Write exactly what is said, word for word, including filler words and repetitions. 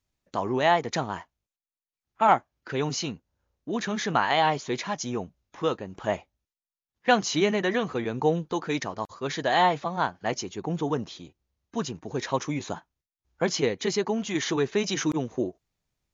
导入 A I 的障碍。二、可用性，无城市码 A I 随插即用 ，plug and play， 让企业内的任何员工都可以找到合适的 A I 方案来解决工作问题，不仅不会超出预算，而且这些工具是为非技术用户，